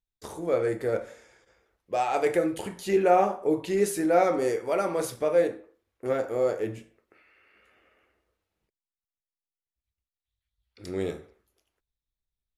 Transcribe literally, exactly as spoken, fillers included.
trouve avec, euh, bah, avec un truc qui est là, ok, c'est là, mais voilà, moi c'est pareil. Ouais, ouais, et du- oui.